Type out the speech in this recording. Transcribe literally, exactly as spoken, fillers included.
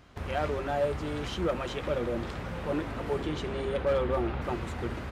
yaro na ya je shi ba ma shi ya ɓara ruwan, wani abokin shi ne ya ɓara ruwan kan kuskure.